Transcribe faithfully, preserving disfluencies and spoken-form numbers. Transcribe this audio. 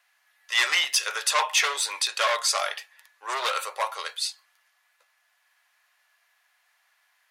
The elite are the top chosen to Darkseid, ruler of Apokolips.